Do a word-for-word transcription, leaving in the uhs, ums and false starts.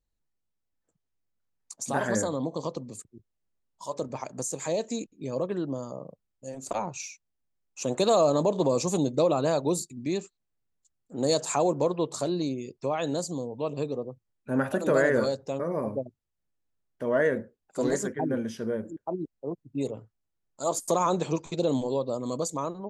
اصل ده عارف مثلا حقيقة. انا ممكن خاطر بفلوس، خاطر بح... بس في حياتي يا راجل ما ما ينفعش. عشان كده انا برضو بشوف ان الدوله عليها جزء كبير، ان هي تحاول برضو تخلي توعي الناس من موضوع الهجره ده. أنا محتاج تعمل بقى توعية ندوات، تعمل اه، حاجة. توعية فالناس كويسة جدا الحل للشباب. الحل حلول كتيره. انا بصراحه عندي حلول كتيره للموضوع ده، انا ما بسمع عنه